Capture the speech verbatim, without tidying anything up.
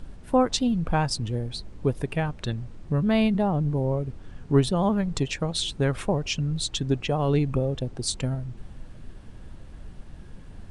Fourteen passengers, with the captain, remained on board, resolving to trust their fortunes to the jolly boat at the stern.